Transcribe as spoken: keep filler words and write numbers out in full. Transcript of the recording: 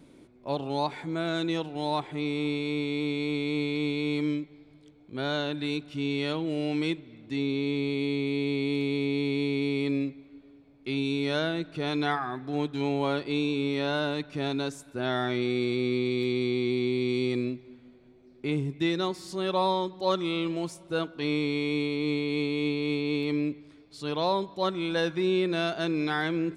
الرحمن الرحيم مالك يوم الدين إياك نعبد وإياك نستعين اهدنا الصراط المستقيم صراط الذين أنعمت